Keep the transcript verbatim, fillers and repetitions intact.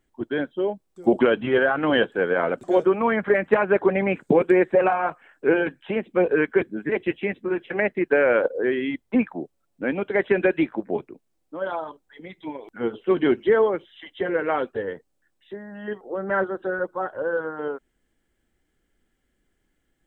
cu dânsul, cu clădirea, nu este reală. Podul nu influențează cu nimic. Podul este la zece cincisprezece metri de dicul. Noi nu trecem de dic cu podul. Noi am primit un studiu Geos și celelalte și urmează să fac...